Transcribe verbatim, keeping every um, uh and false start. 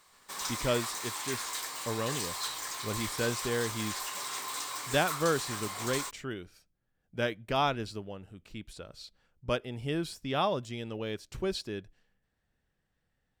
because it's just erroneous what he says there. He's that verse is a great truth that God is the one who keeps us. But in his theology and the way it's twisted,